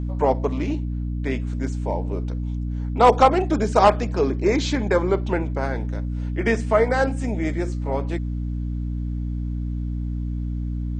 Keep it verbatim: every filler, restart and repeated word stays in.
properly take this forward. Now coming to this article, Asian Development Bank, it is financing various projects